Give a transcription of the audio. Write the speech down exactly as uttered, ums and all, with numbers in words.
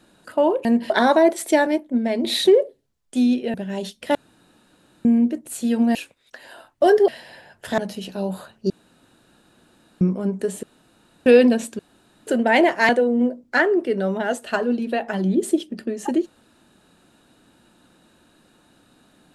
Coach. Du arbeitest ja mit Menschen, die im Bereich Grenzen, Beziehungen und du fragst natürlich auch Leben. Und das ist schön, dass du meine Einladung angenommen hast. Hallo liebe Alice, ich begrüße dich.